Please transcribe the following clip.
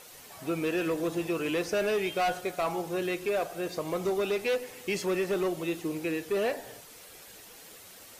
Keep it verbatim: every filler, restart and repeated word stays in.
जो मेरे लोगों से जो रिलेशन है विकास के कामों को लेके, अपने संबंधों को लेके, इस वजह से लोग मुझे चुन के देते हैं।